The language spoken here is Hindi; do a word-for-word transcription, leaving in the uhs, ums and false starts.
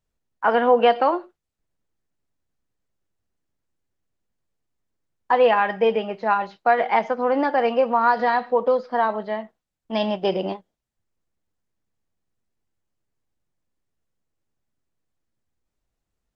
अगर हो गया तो? अरे यार दे देंगे चार्ज, पर ऐसा थोड़ी ना करेंगे वहां जाए फोटोज खराब हो जाए। नहीं नहीं, दे देंगे।